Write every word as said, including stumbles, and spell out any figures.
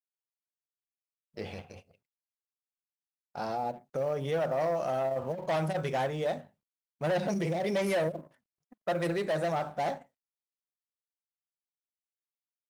आ, तो ये बताओ, आ, वो कौन सा भिखारी है? मतलब भिखारी नहीं है वो, पर फिर भी पैसे मांगता है।